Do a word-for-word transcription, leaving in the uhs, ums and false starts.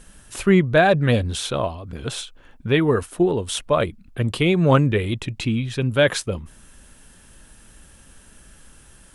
Three bad men saw this. They were full of spite, and came one day to tease and vex them.